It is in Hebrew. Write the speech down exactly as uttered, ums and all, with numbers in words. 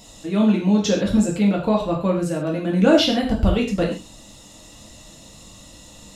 היום לימוד של איך מזכים לקוח והכל וזה, אבל אם אני לא אשנה את הפריט ב...